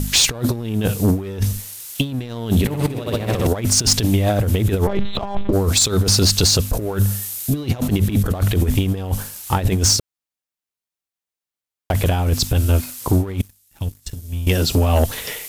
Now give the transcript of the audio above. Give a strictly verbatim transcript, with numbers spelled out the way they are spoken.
struggling with email and you don't feel like you have the right system yet, or maybe the right software or services to support really helping you be productive with email, I think this is check it out. It's been a great help to me as well.